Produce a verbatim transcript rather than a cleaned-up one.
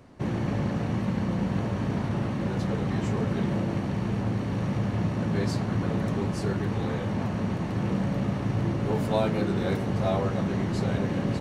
It's going to be a short video. I basically done a little circuit delay. Go flying into the Eiffel Tower, nothing exciting.